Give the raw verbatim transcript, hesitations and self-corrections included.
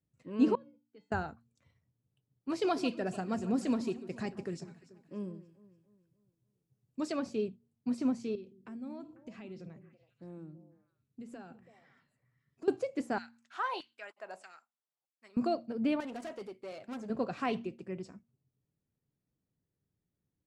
うん、日本ってさ、もしもし言ったらさ、まずもしもしって帰ってくるじゃん。うん、もしもし、もしもし、あのって入るじゃない。うん、でさ、こっちってさ、はいって言われたらさ、向こう電話にガチャって出て、まず向こうがはいって言ってくれるじゃん。